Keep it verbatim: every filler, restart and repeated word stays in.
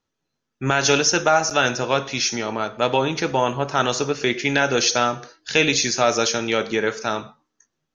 مجالس بحث و انتقاد پیش می آمد و با اینکه با آنها تناسب فکری نداشتم خیلی چیزها ازشان یاد گرفتم.